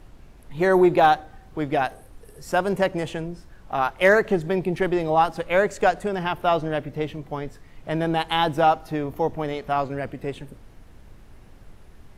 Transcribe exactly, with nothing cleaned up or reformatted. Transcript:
here we've got, we've got seven technicians. Uh, Eric has been contributing a lot, so Eric's got two and a half thousand reputation points, and then that adds up to four point eight thousand reputation